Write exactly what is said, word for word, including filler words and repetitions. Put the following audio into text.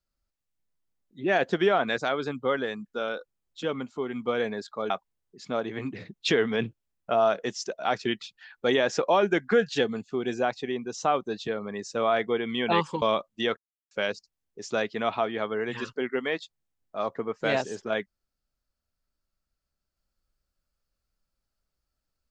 Yeah, to be honest, I was in Berlin. The German food in Berlin is called, it's not even German. Uh, it's actually, but yeah, so all the good German food is actually in the south of Germany. So I go to Munich Oh, for the Oktoberfest. It's like, you know, how you have a yeah. religious pilgrimage. Uh, Oktoberfest Yes. is like